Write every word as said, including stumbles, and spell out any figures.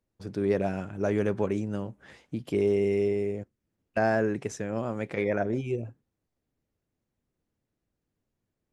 si tuviera labio leporino y que tal, que se me, me cagué la vida.